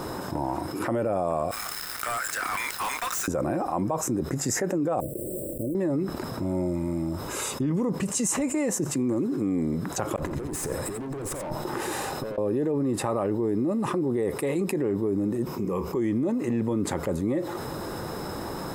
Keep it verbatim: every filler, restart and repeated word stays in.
어, 카메라가 이제 안, 안박스잖아요. 안박스인데 빛이 세든가 아니면 어, 일부러 빛이 세게 해서 찍는 음, 작가들도 있어요. 예를 들어서 어, 여러분이 잘 알고 있는 한국에 꽤 인기를 얻고 있는, 얻고 있는 일본 작가 중에